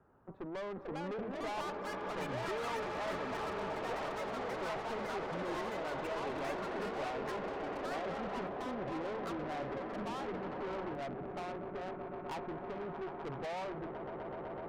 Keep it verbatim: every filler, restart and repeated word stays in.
To loan to mid-south and Bill Evans. As you can see here, we have the commodity here, we have the concept. I can change this to bars.